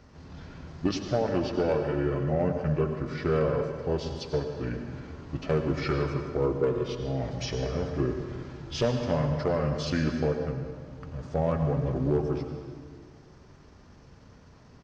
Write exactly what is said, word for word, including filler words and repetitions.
This pot has got a, a non-conductive shaft, plus it's got the, the type of shaft required by this norm. So I have to sometime try and see if I can find one that'll work as